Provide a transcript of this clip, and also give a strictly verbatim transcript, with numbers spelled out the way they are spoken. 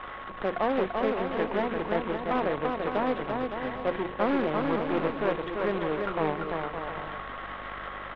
had always taken for granted that his father was surviving, that his own name would be the first criminal call.